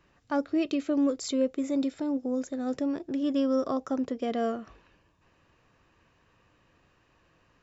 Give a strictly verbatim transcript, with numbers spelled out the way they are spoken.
I'll create different moods to represent different goals, and ultimately they will all come together.